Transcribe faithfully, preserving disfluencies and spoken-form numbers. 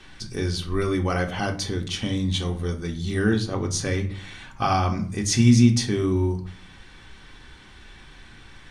is really what I've had to change over the years, I would say. Um, it's easy to